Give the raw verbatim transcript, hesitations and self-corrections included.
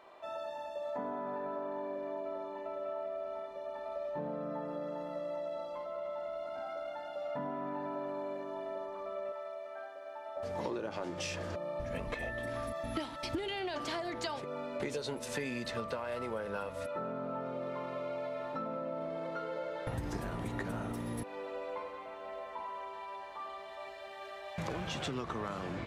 Call it a hunch. Drink it. No, no, no, no, Tyler, don't. If he doesn't feed, he'll die anyway, love. There we go. I want you to look around.